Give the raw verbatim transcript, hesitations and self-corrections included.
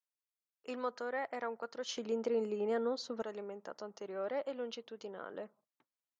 Il motore era un quattro cilindri in linea non sovralimentato anteriore e longitudinale.